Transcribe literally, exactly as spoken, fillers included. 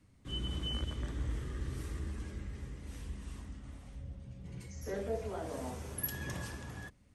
Surface level.